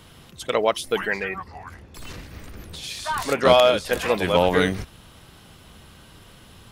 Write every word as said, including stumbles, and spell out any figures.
Just gotta watch the grenade. I'm gonna draw attention on the left.